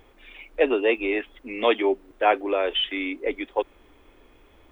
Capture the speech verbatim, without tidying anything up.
Ez az egész nagyobb drágulási együtthat